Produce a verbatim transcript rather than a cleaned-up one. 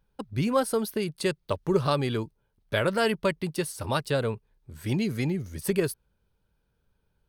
బీమా సంస్థ ఇచ్చే తప్పుడు హామీలు, పెడదారి పట్టించే సమాచారం విని విని విసుగేస్తోంది.